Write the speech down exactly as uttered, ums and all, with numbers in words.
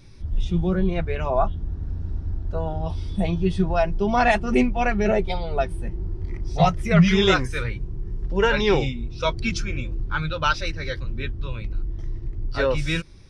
শুভরে নিয়ে বের হওয়া। তো থ্যাংক ইউ শুভ। এন্ড তোমার এতদিন পরে বের হয় কেমন লাগছে? What's your feelings? লাগছে ভাই পুরো নিউ, সবকিছুই নিউ। আমি তো বাসায় থাকি এখন, বের তো হই না। আর কি বের